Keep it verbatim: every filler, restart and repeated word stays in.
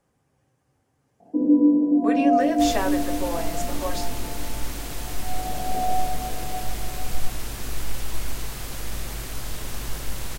"Where do you live?" shouted the boy as the horse...